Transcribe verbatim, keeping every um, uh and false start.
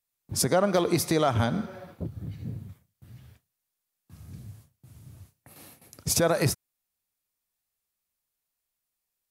Sekarang kalau istilahan, secara istilah